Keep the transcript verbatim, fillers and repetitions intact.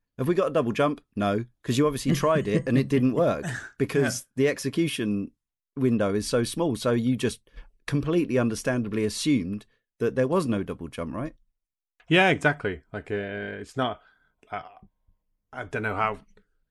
Have we got a double jump? No, because you obviously tried it and it didn't work because yeah. the execution window is so small. So you just completely understandably assumed that there was no double jump, right? Yeah, exactly. Like uh, it's not. Uh, I don't know how